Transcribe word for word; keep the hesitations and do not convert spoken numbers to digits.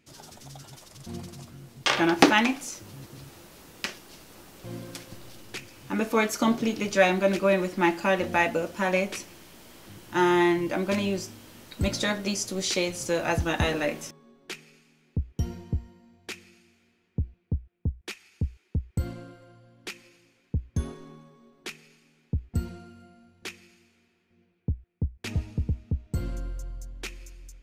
Gonna fan it. And before it's completely dry, I'm gonna go in with my Carli Bybel palette, and I'm gonna use a mixture of these two shades to, as my highlight.